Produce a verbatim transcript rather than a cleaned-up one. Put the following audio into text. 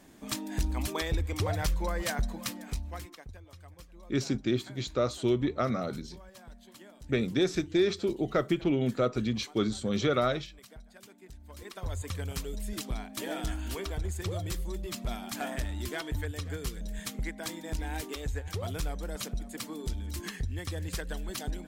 Esse texto que está sob análise. Bem, desse texto, o capítulo um trata de disposições gerais.